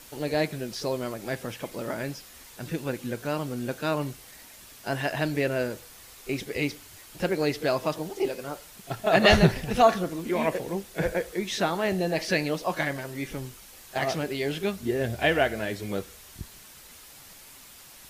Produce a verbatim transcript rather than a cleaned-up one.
Like, I can still remember like my first couple of rounds, and people would like look at him and look at him, and him being a he's, he's typical East Belfast going, what are you looking at? And then the, the fella comes up and goes, you want a photo? Are, are you Sammy? And then next thing you know, okay, I remember you from X uh, amount of years ago. Yeah, I recognise him with